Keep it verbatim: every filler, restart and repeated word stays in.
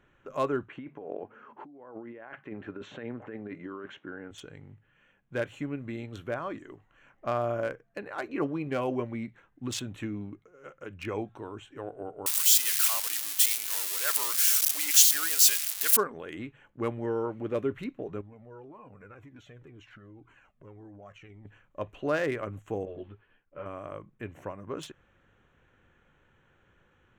other people who are reacting to the same thing that you're experiencing that human beings value. Uh, and, I, you know, we know when we listen to a joke or, or, or, or see a comedy routine or whatever, we experience it differently when we're with other people than when we're alone. And I think the same thing is true when we're watching a play unfold uh, in front of us.